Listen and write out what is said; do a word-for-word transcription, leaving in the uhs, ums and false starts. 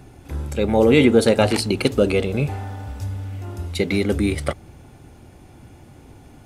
Tremolonya juga saya kasih sedikit bagian ini, jadi lebih ter